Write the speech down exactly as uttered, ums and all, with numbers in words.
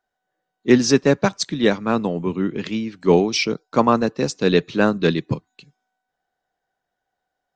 Ils étaient particulièrement nombreux rive gauche, comme en attestent les plans de l'époque.